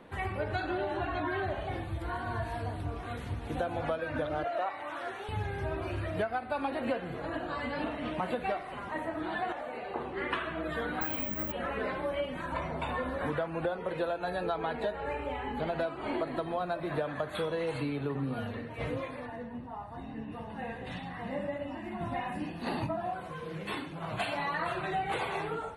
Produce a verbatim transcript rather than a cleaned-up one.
Kita mau balik Jakarta. Jakarta macet gak nih? Macet gak? Mudah-mudahan perjalanannya nggak macet karena ada pertemuan nanti jam empat sore di Lumia.